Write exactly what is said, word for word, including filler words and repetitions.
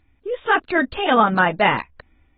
You slapped your tail on my back.